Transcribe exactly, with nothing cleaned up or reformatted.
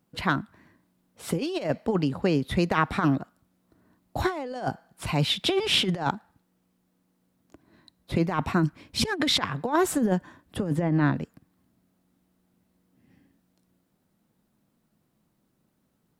唱，谁也不理会崔大胖了。快乐才是真实的。崔大胖像个傻瓜似的坐在那里。